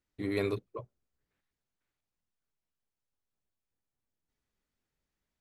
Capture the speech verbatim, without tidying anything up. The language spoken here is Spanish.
y viviendo solo.